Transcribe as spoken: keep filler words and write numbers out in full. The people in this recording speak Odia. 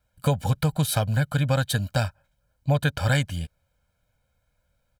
ଏକ ଭୂତକୁ ସାମ୍ନା କରିବାର ଚିନ୍ତା ମୋତେ ଥରାଇ ଦିଏ।